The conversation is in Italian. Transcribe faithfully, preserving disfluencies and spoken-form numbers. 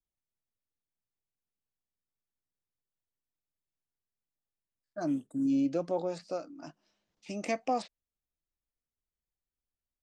Senti, dopo questo, ma finché posso,